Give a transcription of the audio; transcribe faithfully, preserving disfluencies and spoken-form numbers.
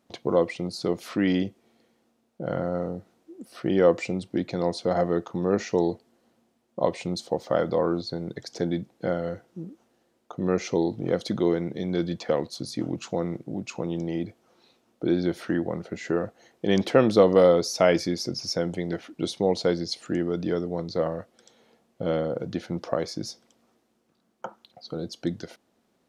multiple options, so free uh, free options. We can also have a commercial options for five dollars and extended uh, commercial. You have to go in in the details to see which one which one you need, but it's a free one for sure. And in terms of uh, sizes, it's the same thing. The, the small size is free, but the other ones are uh, different prices. So let's pick the